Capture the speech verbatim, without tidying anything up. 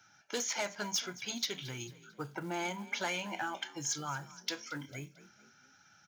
This happens repeatedly with the man playing out his life differently.